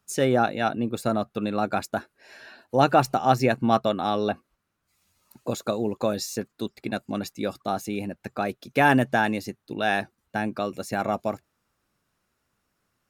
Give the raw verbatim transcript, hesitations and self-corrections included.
se ja, ja niin kuin sanottu, niin lakasta, lakasta asiat maton alle, koska ulkoiset tutkinnat monesti johtaa siihen, että kaikki käännetään ja sitten tulee tämän kaltaisia raportteja